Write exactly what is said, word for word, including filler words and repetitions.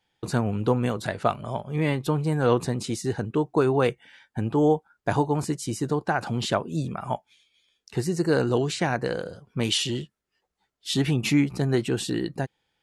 楼层我们都没有采访了哦，因为中间的楼层其实很多柜位，很多百货公司其实都大同小异嘛哦。可是这个楼下的美食食品区真的就是大